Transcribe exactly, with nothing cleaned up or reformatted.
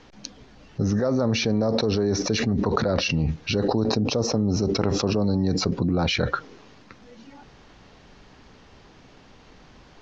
Zgadzam się na to, że jesteśmy pokraczni — rzekł tymczasem zatrwożony nieco Podlasiak.